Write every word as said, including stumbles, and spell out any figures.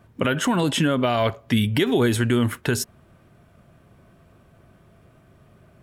But I just want to let you know about the giveaways we're doing for this.